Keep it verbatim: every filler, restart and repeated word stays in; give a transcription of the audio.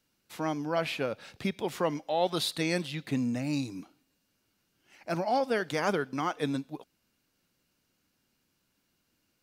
from Russia, people from all the stands you can name. And we're all there gathered, not in the...